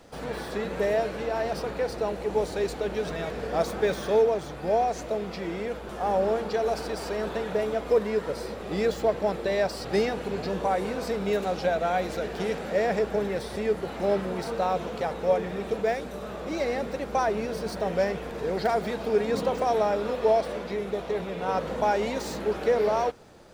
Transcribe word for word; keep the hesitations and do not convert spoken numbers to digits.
Se deve a essa questão que você está dizendo. As pessoas gostam de ir aonde elas se sentem bem acolhidas. Isso acontece dentro de um país, e Minas Gerais aqui é reconhecido como um estado que acolhe muito bem, e entre países também. Eu já vi turista falar, eu não gosto de ir em determinado país porque lá